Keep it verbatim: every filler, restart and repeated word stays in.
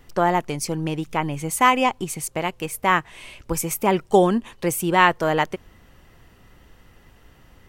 toda la atención médica necesaria y se espera que esta, pues este halcón reciba toda la atención